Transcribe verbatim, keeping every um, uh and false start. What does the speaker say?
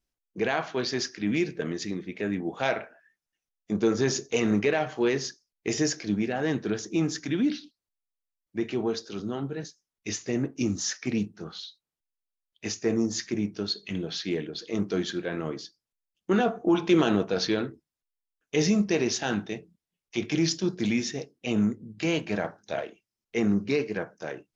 Grafo es escribir, también significa dibujar. Entonces, en grafo es, es escribir adentro, es inscribir, de que vuestros nombres estén inscritos, estén inscritos en los cielos, en Toisuranois. Una última anotación, es interesante que Cristo utilice en gegraptai, en gegraptai.